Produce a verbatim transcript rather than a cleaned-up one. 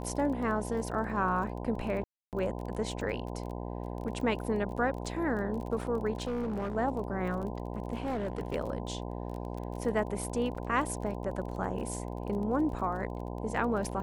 stone houses are high compared to the width of the street, which makes an abrupt turn before reaching the more level ground at the head of the village, so that the steep aspect of the place in one part is almost like